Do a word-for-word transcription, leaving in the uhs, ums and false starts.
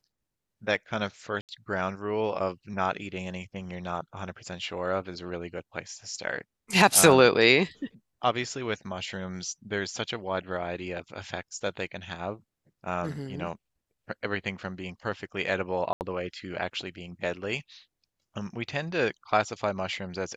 that kind of first ground rule of not eating anything you're not one hundred percent sure of is a really good place to start. Um, Absolutely. Obviously, with mushrooms, there's such a wide variety of effects that they can have. Um, you hmm know, e- everything from being perfectly edible all the way to actually being deadly. Um, we tend to classify mushrooms as